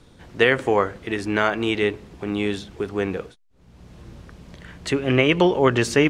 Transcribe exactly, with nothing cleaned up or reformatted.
Therefore, it is not needed when used with Windows. To enable or disable